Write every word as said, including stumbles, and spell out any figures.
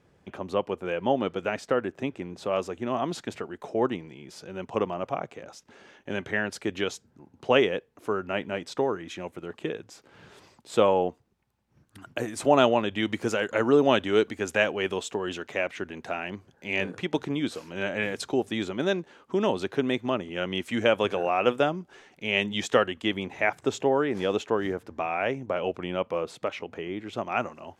comes up with at that moment. But I started thinking, so I was like, you know, I'm just going to start recording these and then put them on a podcast. And then parents could just play it for night-night stories, you know, for their kids. So it's one I want to do because I, I really want to do it because that way those stories are captured in time and yeah. people can use them. And, and it's cool if they use them. And then who knows, it could make money. I mean, if you have like a lot of them and you started giving half the story and the other story you have to buy by opening up a special page or something, I don't know.